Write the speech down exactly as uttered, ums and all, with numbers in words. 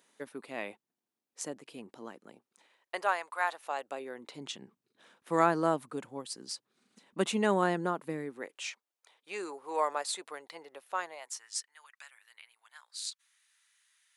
Fouquet, said the king politely, and I am gratified by your intention, for I love good horses. But you know I am not very rich. You, who are my superintendent of finances, know it better than anyone else.